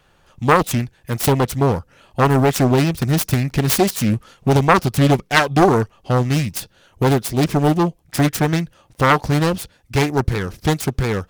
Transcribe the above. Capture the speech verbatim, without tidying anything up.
mulching, and so much more. Owner Richard Williams and his team can assist you with a multitude of outdoor home needs. Whether it's leaf removal, tree trimming, fall cleanups, gate repair, fence repair,